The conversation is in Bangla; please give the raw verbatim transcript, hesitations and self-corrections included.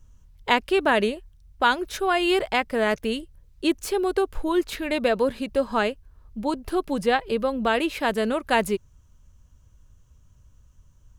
একেবারে পাং ছোয়াইয়ের এক রাতেই ইচ্ছেমতো ফুল ছিঁড়ে ব্যবহৃত হয় বুদ্ধ পূজা এবং বাড়ি সাজানোর কাজে।